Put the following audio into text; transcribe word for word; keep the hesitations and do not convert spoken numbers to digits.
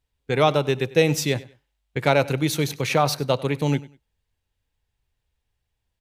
perioada de detenție pe care a trebuit să o ispășească datorită unui